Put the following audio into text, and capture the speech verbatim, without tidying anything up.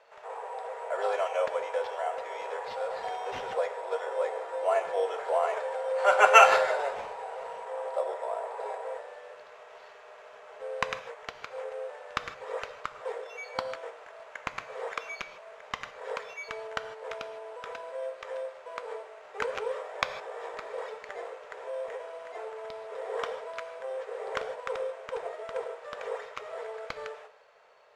I really don't know what he does in round two either, so this is like literally like blindfolded blind. Double blind.